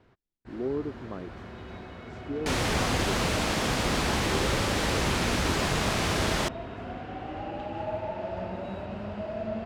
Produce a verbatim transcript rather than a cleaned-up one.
Lord of might, skill